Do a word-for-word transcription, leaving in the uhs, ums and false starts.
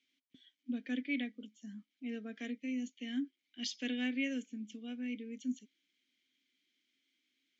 Bakarka irakurtzea edo bakarka idaztea aspergarria edo zentzugabea iruditzen zait.